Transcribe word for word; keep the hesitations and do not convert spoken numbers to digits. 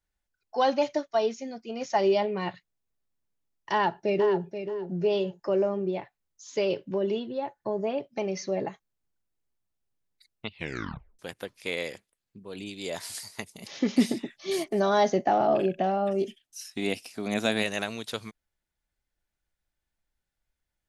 ¿Cuál de estos países no tiene salida al mar? A, Perú, A, Perú. B, Colombia, C, Bolivia o D, Venezuela. Puesto que Bolivia. No, ese estaba obvio, estaba obvio. Sí, es que con esa generan muchos